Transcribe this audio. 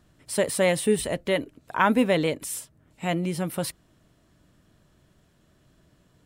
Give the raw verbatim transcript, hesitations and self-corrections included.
Så, så jeg synes, at den ambivalens, han ligesom får